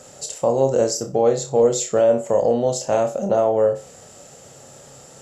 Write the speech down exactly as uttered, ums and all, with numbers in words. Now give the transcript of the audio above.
Followed as the boy's horse ran for almost half an hour.